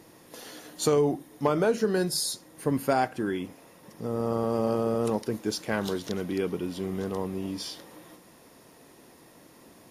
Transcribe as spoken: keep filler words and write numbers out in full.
So my measurements from factory, uh, I don't think this camera is going to be able to zoom in on these.